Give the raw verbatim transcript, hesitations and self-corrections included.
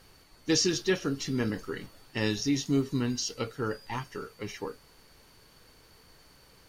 This is different to mimicry, as these movements occur after a short.